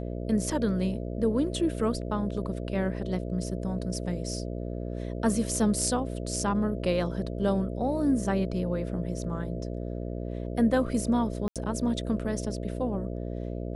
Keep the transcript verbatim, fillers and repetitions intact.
and suddenly the wintry frost-bound look of care had left Mister Thornton's face, as if some soft summer gale had blown all anxiety away from his mind. And though his mouth was as much compressed as before,